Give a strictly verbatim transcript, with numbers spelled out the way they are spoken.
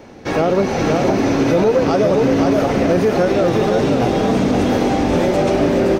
चार बजे जम्मू में आ जाओ, आ जाओ ऐसे ठहर जाओ।